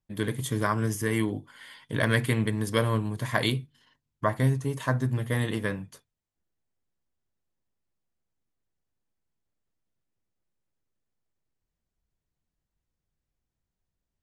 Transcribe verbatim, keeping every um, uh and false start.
الدوليكتشرز عاملة ازاي والأماكن بالنسبة لهم المتاحة ايه. بعد كده تبتدي تحدد مكان الإيفنت.